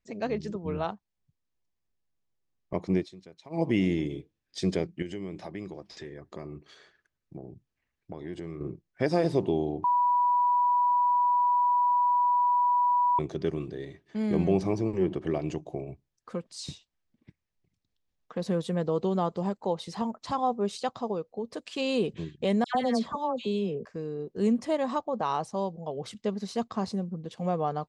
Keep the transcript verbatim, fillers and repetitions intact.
생각일지도 음. 몰라. 아, 근데 진짜 창업이 진짜 요즘은 답인 것 같아. 약간 뭐, 막 요즘 회사에서도 그대로인데 연봉 음, 상승률도 별로 안 좋고. 그렇지. 그래서 요즘에 너도 나도 할 거 없이 상, 창업을 시작하고 있고, 특히 음, 옛날에는 창업이 그 은퇴를 하고 나서 뭔가 오십 대부터 시작하시는 분들 정말 많았고,